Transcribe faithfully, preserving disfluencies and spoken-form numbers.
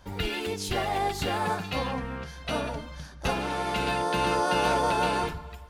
一切着哦哦哦。